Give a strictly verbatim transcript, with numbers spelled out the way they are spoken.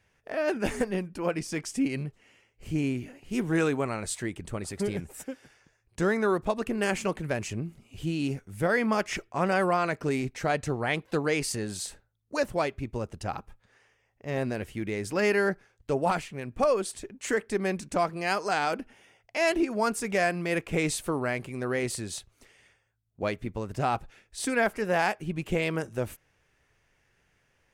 And then in twenty sixteen, he he really went on a streak in twenty sixteen. During the Republican National Convention, he very much unironically tried to rank the races with white people at the top. And then a few days later, the Washington Post tricked him into talking out loud, and he once again made a case for ranking the races. White people at the top. Soon after that, he became the